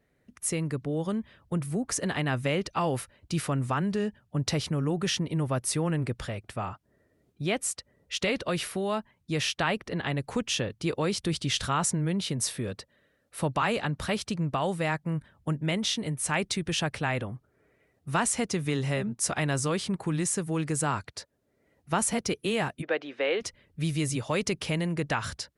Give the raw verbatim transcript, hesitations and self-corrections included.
geboren und wuchs in einer Welt auf, die von Wandel und technologischen Innovationen geprägt war. Jetzt stellt euch vor, ihr steigt in eine Kutsche, die euch durch die Straßen Münchens führt, vorbei an prächtigen Bauwerken und Menschen in zeittypischer Kleidung. Was hätte Wilhelm zu einer solchen Kulisse wohl gesagt? Was hätte er über die Welt, wie wir sie heute kennen, gedacht?